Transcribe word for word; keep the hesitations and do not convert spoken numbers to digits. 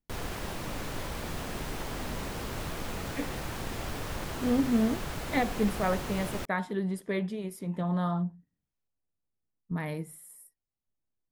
Uhum. É, porque ele fala que tem essa taxa do desperdício, então não. Mas